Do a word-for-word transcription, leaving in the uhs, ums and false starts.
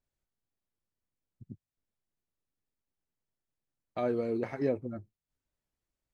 ايوه ايوه، دي حقيقه فعلا.